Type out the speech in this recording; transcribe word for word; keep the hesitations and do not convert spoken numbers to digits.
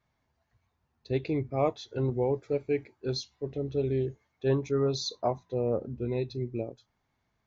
Taking part in road traffic is potentially dangerous after donating blood.